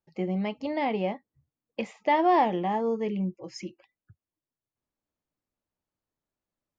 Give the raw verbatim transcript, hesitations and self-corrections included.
de maquinaria estaba al lado del imposible.